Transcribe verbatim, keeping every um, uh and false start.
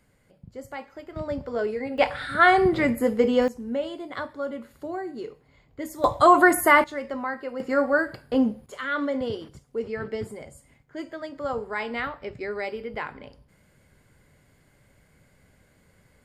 Just by clicking the link below, you're gonna get hundreds of videos made and uploaded for you. This will oversaturate the market with your work and dominate with your business. Click the link below right now if you're ready to dominate.